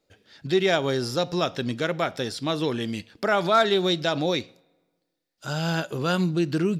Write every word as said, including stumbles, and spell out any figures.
дырявая с заплатами, горбатая с мозолями, проваливай домой. — А вам бы, друг